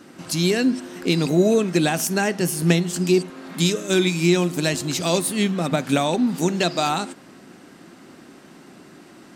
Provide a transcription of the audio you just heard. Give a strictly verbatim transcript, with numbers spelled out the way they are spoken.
In Ruhe und Gelassenheit, dass es Menschen gibt, die Religion vielleicht nicht ausüben, aber glauben. Wunderbar.